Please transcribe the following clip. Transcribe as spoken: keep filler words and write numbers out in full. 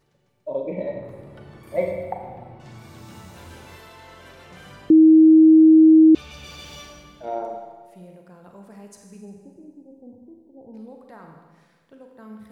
Oke. Eh. Uh. Via lokale overheidsgebieden zitten in lockdown. De lockdown